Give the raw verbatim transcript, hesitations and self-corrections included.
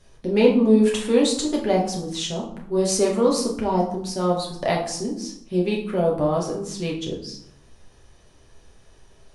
The men moved first to the blacksmith shop, where several supplied themselves with axes, heavy crowbars and sledges.